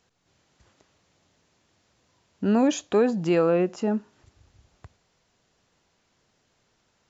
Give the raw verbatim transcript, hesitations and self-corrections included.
ну и что сделаете